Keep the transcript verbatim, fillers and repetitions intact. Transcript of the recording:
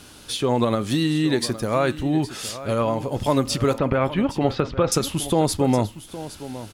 dans la ville, et cetera et tout. Alors, on va prendre un petit peu la température. Comment ça se passe à Soustan en ce moment ?